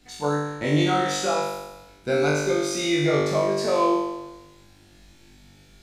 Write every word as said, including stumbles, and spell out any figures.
and you know your stuff, then let's go see you go toe to toe